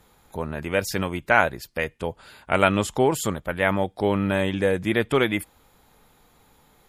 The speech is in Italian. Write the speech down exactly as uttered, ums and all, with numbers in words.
con diverse novità rispetto all'anno scorso. Ne parliamo con il direttore di